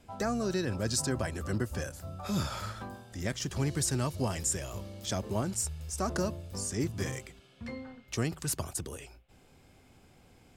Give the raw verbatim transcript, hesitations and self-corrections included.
Download it and register by November fifth. The extra twenty percent off wine sale. Shop once, stock up, save big. Drink responsibly.